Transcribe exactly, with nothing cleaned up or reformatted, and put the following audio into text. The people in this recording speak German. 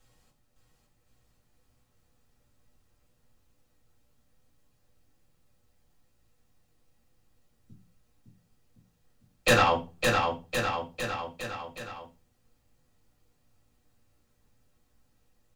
Genau, genau, genau, genau, genau, genau.